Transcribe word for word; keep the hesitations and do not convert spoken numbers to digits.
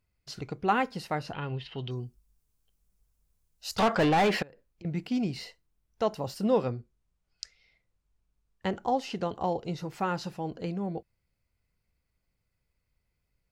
menselijke plaatjes waar ze aan moest voldoen. Strakke lijven in bikinis, dat was de norm. En als je dan al in zo'n fase van enorme